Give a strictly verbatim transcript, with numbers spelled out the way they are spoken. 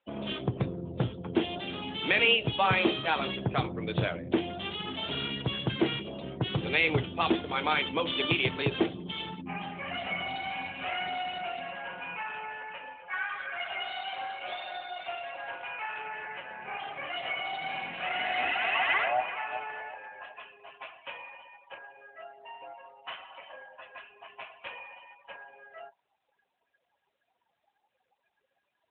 Many fine talents have come from this area. The name which pops to my mind most immediately is...